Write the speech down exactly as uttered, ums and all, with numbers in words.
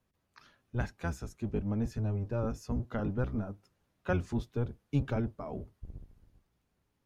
Las casas que permanecen habitadas son Cal Bernat, Cal Fuster y Cal Pau.